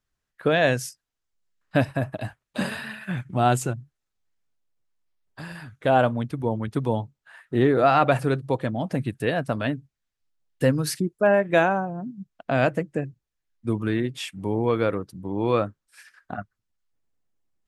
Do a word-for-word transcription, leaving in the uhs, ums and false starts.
Conhece? Massa. Cara, muito bom, muito bom. E a abertura de Pokémon tem que ter, né, também. Temos que pegar. É, tem que ter. Do Bleach. Boa, garoto. Boa. Ah,